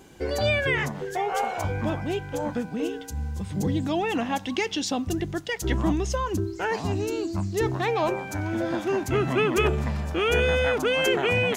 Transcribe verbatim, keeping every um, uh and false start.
But wait, but wait. Before you go in, I have to get you something to protect you from the sun. Yep, hang on.